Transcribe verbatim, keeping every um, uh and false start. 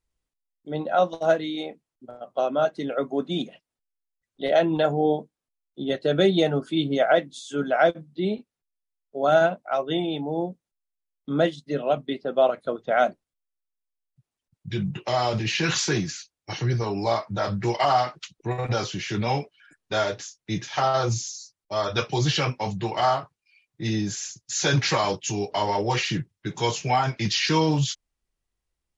من أظهر مقامات العبودية، لأنه يتبين فيه عجز العبد وعظيم مجد الرب تبارك وتعالى. The, uh, the Sheikh says, that dua, brothers, we should know that it has uh, the position of dua is central to our worship, because one, it shows